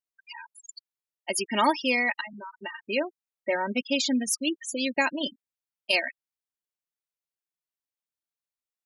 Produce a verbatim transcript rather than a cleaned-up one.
podcast. As you can all hear, I'm not Matthew. They're on vacation this week, so you've got me, Erin.